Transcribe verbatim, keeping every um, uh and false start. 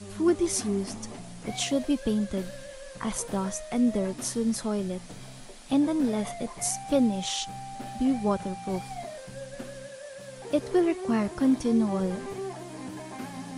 food is used, it should be painted, as dust and dirt soon soil it, and unless it's finished, be waterproof. It will require continual